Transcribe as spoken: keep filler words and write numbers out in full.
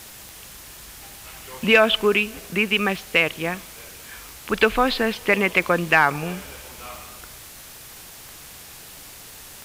Διόσκουροι, δίδυμα αστέρια, που το φως σας στέλνετε κοντά μου,